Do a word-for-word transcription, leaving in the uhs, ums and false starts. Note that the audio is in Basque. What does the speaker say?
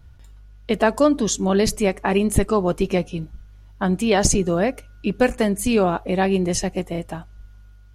Eta kontuz molestiak arintzeko botikekin, antiazidoek hipertentsioa eragin dezakete eta.